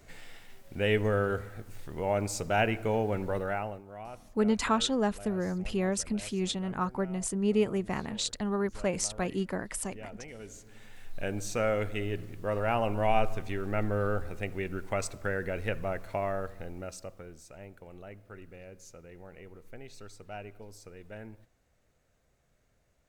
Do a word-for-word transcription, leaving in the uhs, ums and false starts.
They were on sabbatical when Brother Alan Roth... When Natasha left the room, Pierre's confusion and awkwardness immediately vanished and were replaced by eager excitement. Yeah, I think it was... And so he had, Brother Alan Roth, if you remember, I think we had requested a prayer, got hit by a car and messed up his ankle and leg pretty bad, so they weren't able to finish their sabbaticals, so they've been